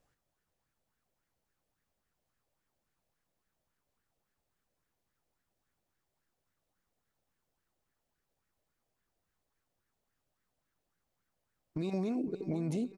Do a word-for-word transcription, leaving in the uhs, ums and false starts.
مين مين مين دي؟